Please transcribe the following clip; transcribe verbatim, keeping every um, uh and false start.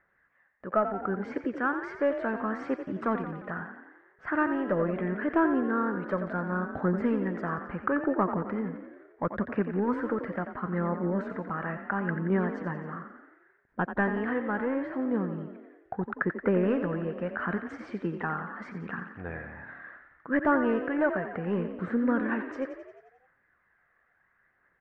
누가복음 십이 장 십일 절과 십이 절입니다. 사람이 너희를 회당이나 위정자나 권세 있는 자 앞에 끌고 가거든 어떻게 무엇으로 대답하며 무엇으로 말할까 염려하지 말라. 마땅히 할 말을 성령이 곧 그때에 너희에게 가르치시리라 하시니라. 네. 회당에 끌려갈 때에 무슨 말을 할지